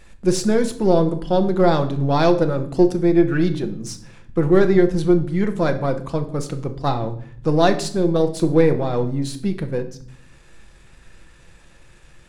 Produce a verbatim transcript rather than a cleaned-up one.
The snows belong upon the ground in wild and uncultivated regions, but where the earth has been beautified by the conquest of the plough, the light snow melts away while you speak of it.